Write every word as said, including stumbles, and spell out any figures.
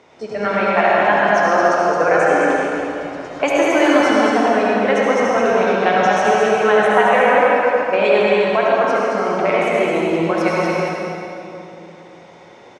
Sitio nombre y carátula, las obras fundadoras de Disney. Este estudio nos indica que veintitrés por ciento de los mexicanos han sido víctimas de stalker, de ellos veinticuatro por ciento son mujeres y veintiuno por ciento son